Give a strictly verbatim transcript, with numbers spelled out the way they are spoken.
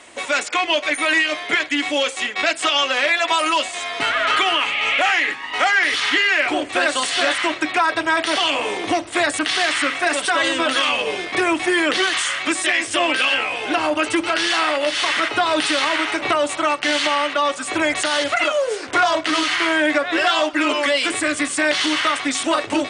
Fest, kom op, ik wil hier een put hiervoor zien. Met z'n allen, helemaal los. Kom maar, hey, hey, yeah. Confess als vest op de kaart en uit de... Oh. Gokverse versen, festtimer. Deel vier, we zijn zo lauw. Lauw wat je kan lauw, op pak een touwtje. Hou ik een touw strak in mijn hand als een string. Zei je blauw bloed, nigga, blauw bloed. De sensies zijn goed als die zwartboek.